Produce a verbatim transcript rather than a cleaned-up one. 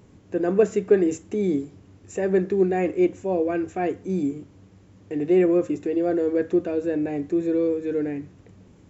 the number sequence is T seven two nine eight four one five E and the date of birth is twenty one November two thousand and nine two zero zero nine